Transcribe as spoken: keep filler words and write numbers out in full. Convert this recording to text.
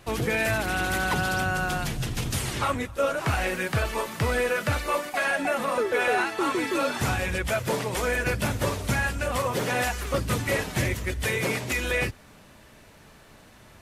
हो गया আমি তোর আইরে ব্যাপক হয়ে ব্যাপক ফ্যান हो गया আমি তোর আইরে ব্যাপক হয়ে ব্যাপক ফ্যান हो गया তোকে দেখতেই দিলে